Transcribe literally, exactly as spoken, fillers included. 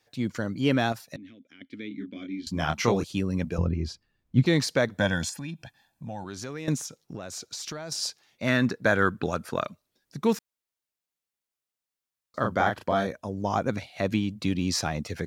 you from E M F and help activate your body's natural healing abilities. You can expect better sleep, more resilience, less stress, and better blood flow. The cool thing are backed by a lot of heavy-duty scientific